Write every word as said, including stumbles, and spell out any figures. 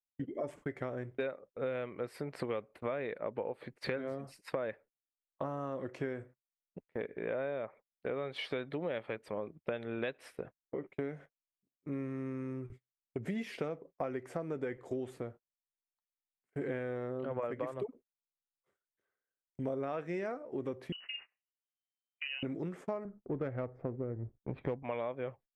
Südafrika ein. Ja, ähm, es sind sogar drei, aber offiziell Ja. sind es zwei. Ah, okay. Okay, ja, ja. Ja, dann stell du mir einfach jetzt mal deine letzte. Okay. Mm, wie starb Alexander der Große? Ähm, Aber Albaner. Vergiftung? Malaria oder Typ einem Unfall oder Herzversagen? Ich glaube Malaria.